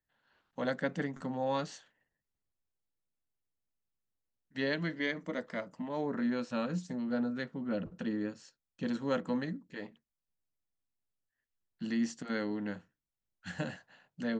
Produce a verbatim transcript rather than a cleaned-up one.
Hola, Katherine, ¿cómo vas? Bien, muy bien por acá. Como aburrido, ¿sabes? Tengo ganas de jugar trivias. ¿Quieres jugar conmigo? ¿Qué? Listo, de una. De